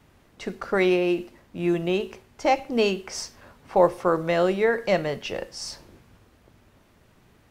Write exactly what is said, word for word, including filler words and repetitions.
to create unique techniques for familiar images.